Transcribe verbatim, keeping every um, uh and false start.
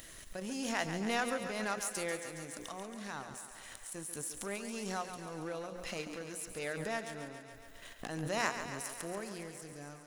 But he had never been upstairs in his own house since the spring he helped Marilla paper the spare bedroom. And that was four years ago.